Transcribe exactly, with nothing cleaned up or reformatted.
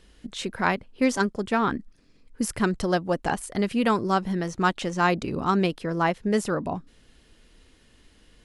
she cried. "Here's Uncle John, who's come to live with us, and if you don't love him as much as I do, I'll make your life miserable."